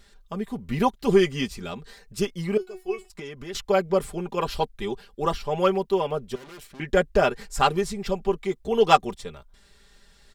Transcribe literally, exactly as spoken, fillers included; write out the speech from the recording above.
আমি খুব বিরক্ত হয়ে গিয়েছিলাম যে ইউরেকা ফোর্বসকে বেশ কয়েকবার ফোন করা সত্ত্বেও ওরা সময়মতো আমার জলের ফিল্টারটার সার্ভিসিং সম্পর্কে কোনো গা করছে না।